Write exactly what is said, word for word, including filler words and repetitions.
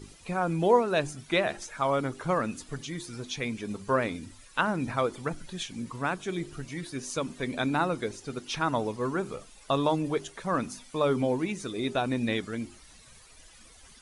can more or less guess how an occurrence produces a change in the brain, and how its repetition gradually produces something analogous to the channel of a river, along which currents flow more easily than in neighboring